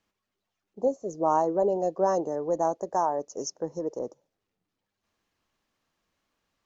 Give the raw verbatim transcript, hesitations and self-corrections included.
This is why running a grinder without the guards is prohibited.